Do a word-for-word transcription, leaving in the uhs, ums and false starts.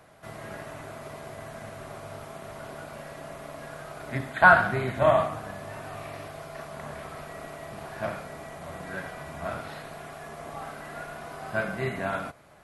इच्छा देह सर्जे जान